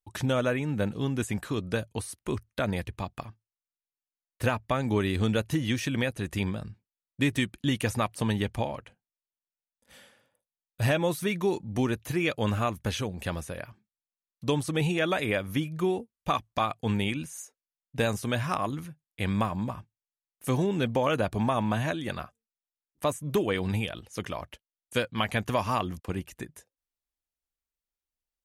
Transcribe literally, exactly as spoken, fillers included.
och knölar in den under sin kudde och spurtar ner till pappa. Trappan går i hundratio kilometer i timmen. Det är typ lika snabbt som en gepard. Hemma hos Viggo bor det tre och en halv person kan man säga. De som är hela är Viggo, pappa och Nils. Den som är halv är mamma. För hon är bara där på mammahelgerna. Fast då är hon hel såklart. För man kan inte vara halv på riktigt.